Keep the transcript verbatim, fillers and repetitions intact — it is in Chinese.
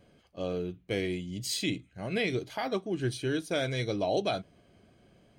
呃被遗弃。然后那个他的故事其实在那个老版